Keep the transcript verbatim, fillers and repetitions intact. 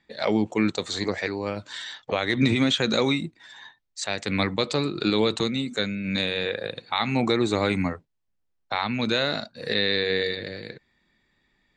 أوي كل تفاصيله حلوة. وعجبني فيه مشهد أوي ساعة ما البطل اللي هو توني كان آه، عمه جاله زهايمر. فعمه ده آه،